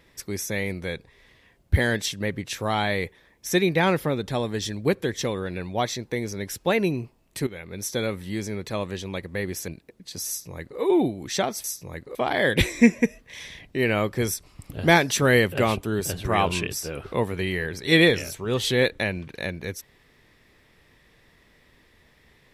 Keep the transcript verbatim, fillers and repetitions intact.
basically saying that parents should maybe try sitting down in front of the television with their children and watching things and explaining to them instead of using the television like a babysit. Just like, ooh, shots like fired, you know, because Matt and Trey have gone through some problems shit, over the years. It is yeah. It's real shit, and and it's